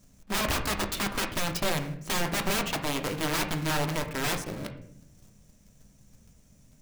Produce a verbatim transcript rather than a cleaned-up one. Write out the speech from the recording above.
Walter took a chocolate canteen, so it would naturally be that he recognized after racing it.